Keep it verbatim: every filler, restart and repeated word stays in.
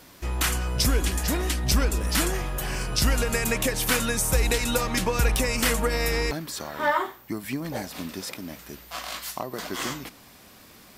Drilling, drilling, drilling, drilling, drilling, and they catch feelings, say they love me, but I can't hear it. I'm sorry. Huh? Your viewing has been disconnected. Our record ended.